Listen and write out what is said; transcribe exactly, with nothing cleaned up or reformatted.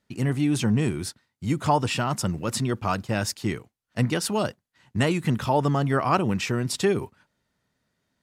interviews, or news, you call the shots on what's in your podcast queue. And guess what? Now you can call them on your auto insurance too.